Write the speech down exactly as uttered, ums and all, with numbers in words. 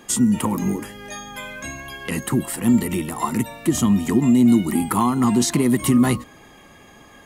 Tålmod. Jeg tok frem det lille arket som Jon i Nord-Garden hadde skrevet til meg,